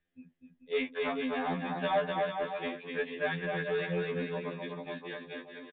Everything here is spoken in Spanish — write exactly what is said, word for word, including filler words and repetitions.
Eh, caminaba, pensaba, estaba, pues, eh, precisamente por eso digo, digo, porque es como si